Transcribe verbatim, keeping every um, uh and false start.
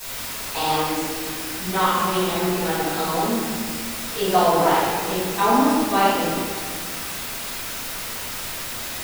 and not doing everything on your own is all right. It's almost like